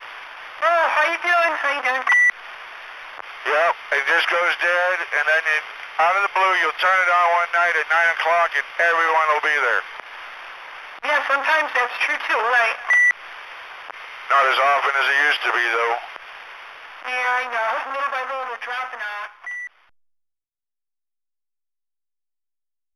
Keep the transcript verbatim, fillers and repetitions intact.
Oh, how you doing? How you doing? Yep, it just goes dead, and then it, out of the blue, you'll turn it on one night at nine o'clock, and everyone will be there. Yeah, sometimes that's true too, right? Not as often as it used to be, though. Yeah, I know. Little by little, we're dropping out.